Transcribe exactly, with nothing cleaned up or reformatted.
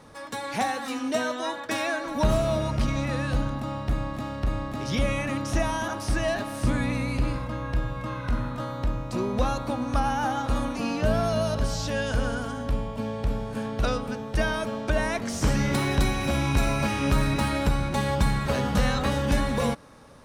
Have you never been woken, anytime set free, to walk a mile on the ocean of a dark black sea?